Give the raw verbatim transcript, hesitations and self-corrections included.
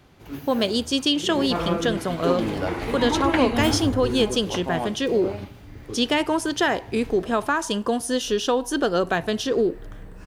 或每一基金受益凭证总额不得超过该信托业净值百分之五，及该公司债与股票发行公司实收资本额百分之五。